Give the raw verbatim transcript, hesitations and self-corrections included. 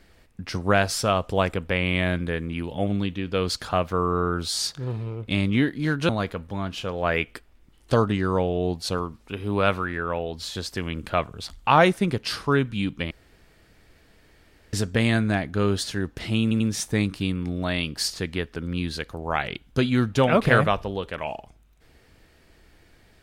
dress up like a band and you only do those covers, mm-hmm. and you're you're just like a bunch of like thirty year olds or whoever year olds just doing covers. I think a tribute band is a band that goes through painstaking lengths to get the music right, but you don't okay. care about the look at all.